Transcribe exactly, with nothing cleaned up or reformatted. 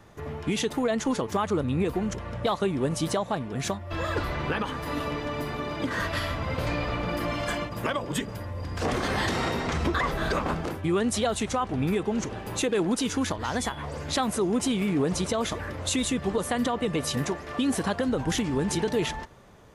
于是突然出手抓住了明月公主，要和宇文吉交换宇文霜。来吧，来吧，无忌！宇文吉要去抓捕明月公主，却被无忌出手拦了下来。上次无忌与宇文吉交手，区区不过三招便被擒住，因此他根本不是宇文吉的对手。